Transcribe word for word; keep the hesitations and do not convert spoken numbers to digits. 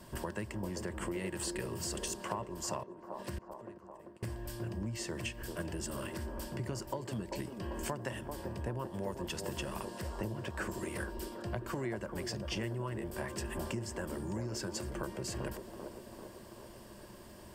where they can use their creative skills such as problem solving, critical thinking, and research and design. Because ultimately, for them, they want more than just a job. They want a career. A career that makes a genuine impact and gives them a real sense of purpose in their